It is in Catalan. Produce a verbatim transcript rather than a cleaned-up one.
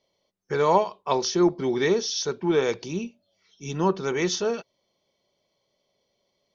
Però el seu progrés s'atura aquí i no travessa